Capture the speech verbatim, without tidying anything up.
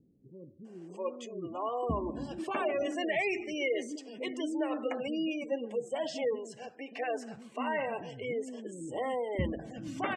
For too long, fire is an atheist. It does not believe in possessions because fire is Zen. Fire